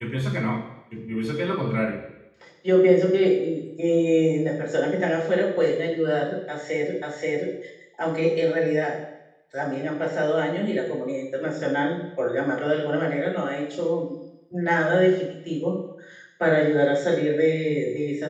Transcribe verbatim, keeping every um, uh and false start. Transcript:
Yo pienso que no, yo yo pienso que es lo contrario. Yo pienso que que las personas que están afuera pueden ayudar a hacer a hacer aunque en realidad también han pasado años y la comunidad internacional, por llamarlo de alguna manera, no ha hecho nada definitivo para ayudar a salir de de esa